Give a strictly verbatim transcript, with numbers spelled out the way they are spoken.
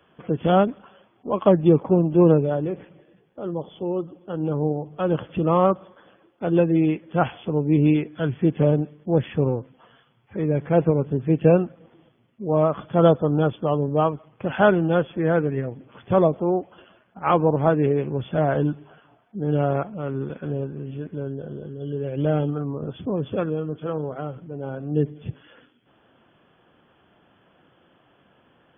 الختان، وقد يكون دون ذلك. المقصود أنه الاختلاط الذي تحصل به الفتن والشرور، فإذا كثرت الفتن واختلط الناس بعضهم بعض كحال الناس في هذا اليوم، اختلطوا عبر هذه الوسائل من الإعلام، الوسائل المتنوعة من النت